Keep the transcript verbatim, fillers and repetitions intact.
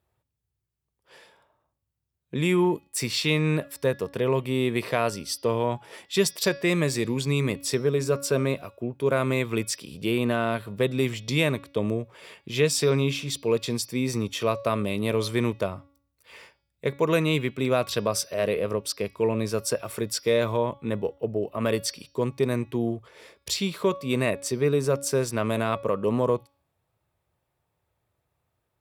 Liu Cixin v této trilogii vychází z toho, že střety mezi různými civilizacemi a kulturami v lidských dějinách vedly vždy jen k tomu, že silnější společenství zničila ta méně rozvinutá. Jak podle něj vyplývá třeba z éry evropské kolonizace afrického nebo obou amerických kontinentů, příchod jiné civilizace znamená pro domorodce